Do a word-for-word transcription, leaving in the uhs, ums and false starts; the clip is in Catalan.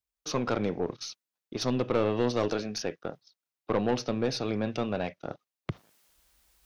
són carnívors i són depredadors d'altres insectes, però molts també s'alimenten de nèctar.